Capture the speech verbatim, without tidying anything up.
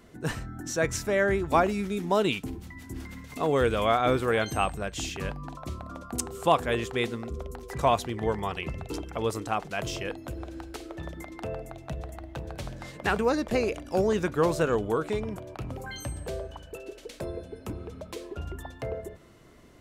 Sex fairy? Why do you need money? Don't worry though, I, I was already on top of that shit. Fuck, I just made them cost me more money. I was on top of that shit. Now, do I have to pay only the girls that are working?